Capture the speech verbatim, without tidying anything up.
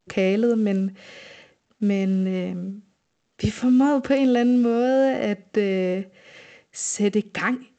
lokalet, men, men øh, vi formåede på en eller anden måde at øh, sætte gang